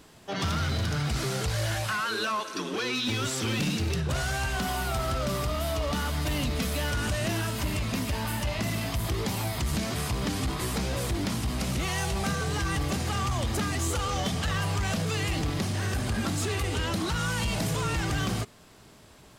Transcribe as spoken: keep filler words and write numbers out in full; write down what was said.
I love the way you swing. Whoa, I think you got it. I think you got it. In my life with all tight soul, everything, everything. I like fire.